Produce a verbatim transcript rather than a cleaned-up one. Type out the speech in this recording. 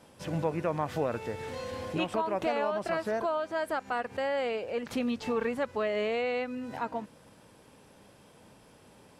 Un poquito más fuerte. Nosotros ¿Y con qué vamos otras a hacer... cosas, aparte del chimichurri, se puede acompañar?